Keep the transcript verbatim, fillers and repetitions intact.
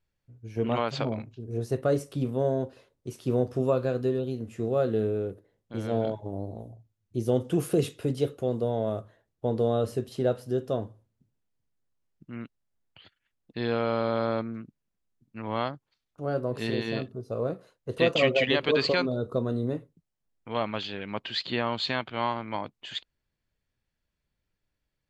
Je Ouais, ça. m'attends. Je ne sais pas, est-ce qu'ils vont, est-ce qu'ils vont pouvoir garder le rythme? Tu vois, le, ils euh, ont, ils ont tout fait, je peux dire, pendant, euh, pendant euh, ce petit laps de temps. hmm. Et euh, ouais. Ouais, donc c'est c'est un Et, peu ça, ouais. Et toi, et tu as tu, tu lis regardé un peu quoi de comme, scan? euh, comme animé? Ouais, moi j'ai moi tout ce qui est ancien un peu, hein, moi, tout ce